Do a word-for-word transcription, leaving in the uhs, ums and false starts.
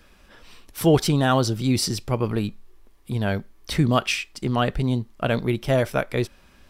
fourteen hours of use is probably, you know, too much in my opinion. I don't really care if that goes